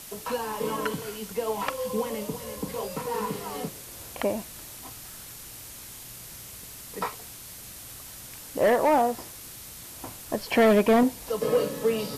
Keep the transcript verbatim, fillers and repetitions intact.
Okay. There it was. Let's try it again.